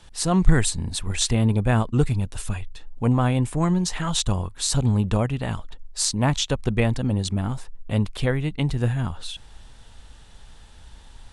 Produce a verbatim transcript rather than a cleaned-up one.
Some persons were standing about looking at the fight when my informant's house dog suddenly darted out, snatched up the bantam in his mouth, and carried it into the house.